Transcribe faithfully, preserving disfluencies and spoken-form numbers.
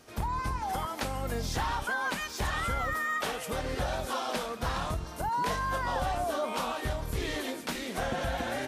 Come on and shout, shout, shout. That's what love's all about. Let the voice of all your feelings be heard.